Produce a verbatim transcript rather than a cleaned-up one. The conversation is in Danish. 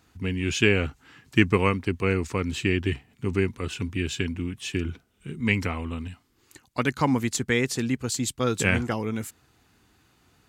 men jo ser det berømte brev fra den sjette november, som bliver sendt ud til minkavlerne. Og det kommer vi tilbage til, lige præcis brevet til ja. minkavlerne.